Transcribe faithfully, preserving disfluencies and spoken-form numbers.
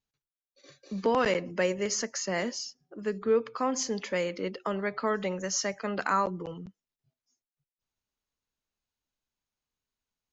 Buoyed by this success, the group concentrated on recording the second album.